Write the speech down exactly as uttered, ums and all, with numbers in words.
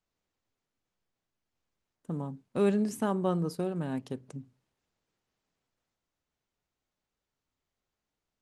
Tamam. Öğrenirsen bana da söyle, merak ettim.